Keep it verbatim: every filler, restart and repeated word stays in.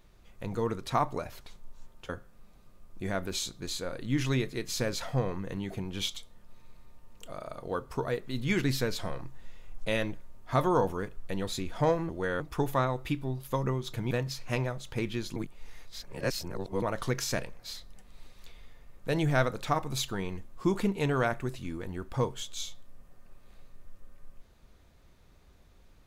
and go to the top left. You have this, this uh, usually it, it says home, and you can just, uh, or pro it usually says home, and hover over it, and you'll see home, where profile, people, photos, community, events, hangouts, pages. We we'll want to click settings. Then you have at the top of the screen, who can interact with you and your posts.